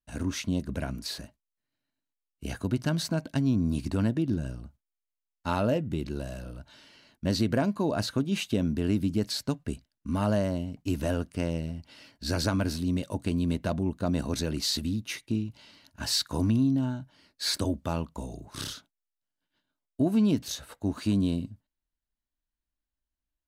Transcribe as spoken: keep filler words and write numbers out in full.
hrušně k brance. Jakoby tam snad ani nikdo nebydlel. Ale bydlel. Mezi brankou a schodištěm byly vidět stopy. Malé i velké, za zamrzlými okenními tabulkami hořely svíčky a z komína stoupal kouř. Uvnitř v kuchyni